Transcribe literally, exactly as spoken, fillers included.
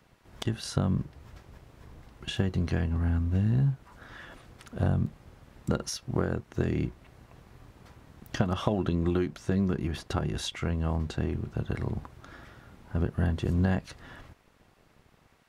give some shading going around there. Um, that's where the kind of holding loop thing that you tie your string onto with a little, have it around your neck.